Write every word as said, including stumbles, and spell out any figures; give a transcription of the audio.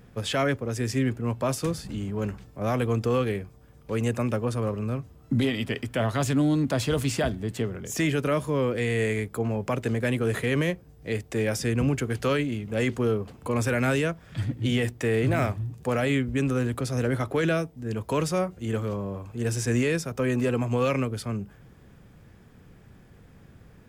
las llaves, por así decir, mis primeros pasos. Y bueno, a darle con todo, que hoy en día hay tanta cosa para aprender. Bien, y, te, y trabajás en un taller oficial de Chevrolet. Sí, yo trabajo eh, como parte mecánico de G M. Este, hace no mucho que estoy y de ahí puedo conocer a Nadia. Y, este, y nada, por ahí viendo de cosas de la vieja escuela, de los Corsa y, los, y las S diez, hasta hoy en día lo más moderno que son